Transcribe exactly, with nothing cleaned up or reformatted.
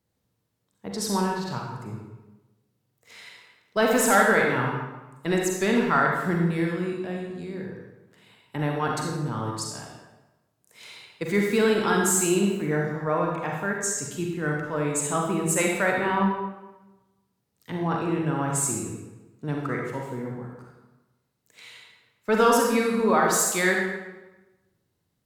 I just wanted to talk with you. Life is hard right now, and it's been hard for nearly a year, and I want to acknowledge that. If you're feeling unseen for your heroic efforts to keep your employees healthy and safe right now, I want you to know I see you, and I'm grateful for your work. For those of you who are scared